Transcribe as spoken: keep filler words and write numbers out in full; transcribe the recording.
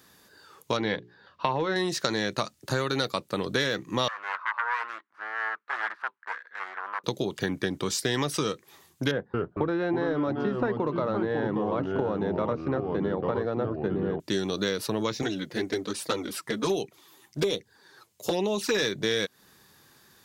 はね、母親にしかね、た、頼れなかったので、まあね、母親にずーっと寄り添って、えー、いろんなとこを転々としています。で、これでね、まあ小さい頃からね、もうアキコはね、だらしなくてね、お金がなくてね、っていうので、その場しのぎで転々としてたんですけど、で、このせいで、